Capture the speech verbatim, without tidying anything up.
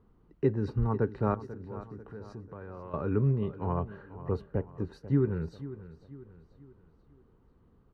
It is not a class that was requested by our alumni or prospective students.